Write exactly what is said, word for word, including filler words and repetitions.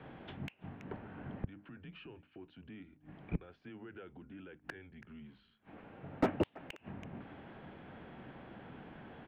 The prediction for today na say weather go dey like ten degrees.